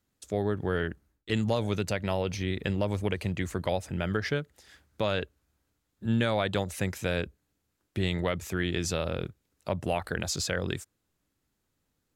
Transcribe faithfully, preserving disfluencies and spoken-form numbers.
forward. We're in love with the technology, in love with what it can do for golf and membership. But no, I don't think that being Web three is a, a blocker necessarily.